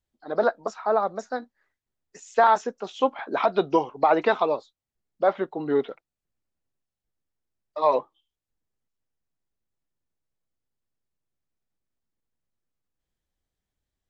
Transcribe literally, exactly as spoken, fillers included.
انا بل- بصحى العب مثلا الساعه ستة الصبح لحد الظهر، وبعد كده خلاص بقفل الكمبيوتر. اه.